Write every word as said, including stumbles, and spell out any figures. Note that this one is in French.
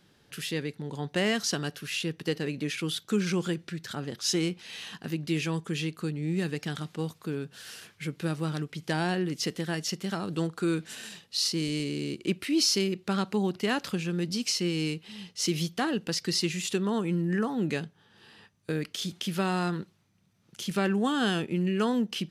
touché avec mon grand-père, ça m'a touché peut-être avec des choses que j'aurais pu traverser, avec des gens que j'ai connus, avec un rapport que je peux avoir à l'hôpital, et cetera, et cetera. Donc, euh, c'est... Et puis, c'est, par rapport au théâtre, je me dis que c'est, c'est vital, parce que c'est justement une langue euh, qui, qui, va, qui va loin, une langue qui